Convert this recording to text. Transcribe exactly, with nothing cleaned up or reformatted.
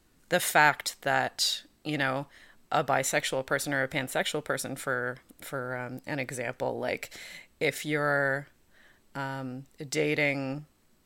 the fact that, you know, a bisexual person or a pansexual person, for for um, an example, like if you're um, dating